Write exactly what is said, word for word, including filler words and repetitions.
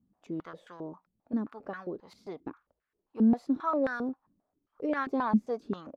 觉得说那不干我的事吧。有的时候呢，遇到这样的事情，